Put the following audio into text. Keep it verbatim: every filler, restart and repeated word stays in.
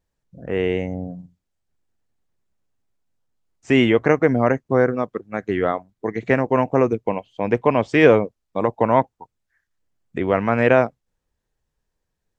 Eh, sí, yo creo que mejor escoger una persona que yo amo, porque es que no conozco a los desconocidos, son desconocidos, no los conozco. De igual manera,